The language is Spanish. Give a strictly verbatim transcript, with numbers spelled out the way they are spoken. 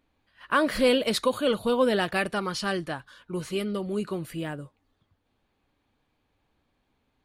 Ángel escoge el juego de la carta más alta, luciendo muy confiado.